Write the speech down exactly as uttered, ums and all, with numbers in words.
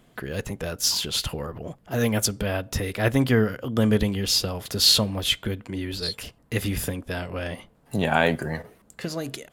agree. I think that's just horrible. I think that's a bad take. I think you're limiting yourself to so much good music if you think that way. Yeah, I agree. Because, like,